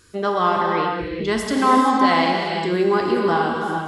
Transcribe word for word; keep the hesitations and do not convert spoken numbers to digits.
The lottery. Just a normal day, doing what you love.